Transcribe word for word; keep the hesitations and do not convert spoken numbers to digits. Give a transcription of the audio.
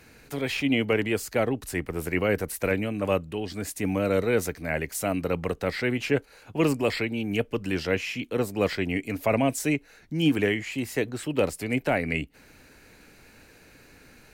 Предотвращению и борьбе с коррупцией подозревает отстраненного от должности мэра Резекне Александра Барташевича в разглашении неподлежащей разглашению информации, не являющейся государственной тайной.